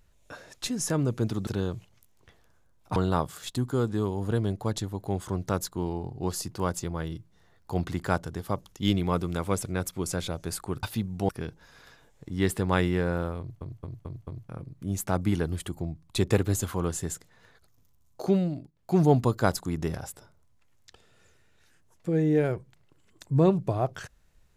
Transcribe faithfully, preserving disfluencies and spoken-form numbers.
Ce înseamnă pentru dumneavoastră One Love? Știu că de o vreme încoace vă confruntați cu o situație mai complicată. De fapt, inima dumneavoastră ne-ați spus așa pe scurt. A fi bun, că este mai uh, uh, instabilă, nu știu cum, ce termen să folosesc. Cum, cum vă împăcați cu ideea asta? Păi, mă împac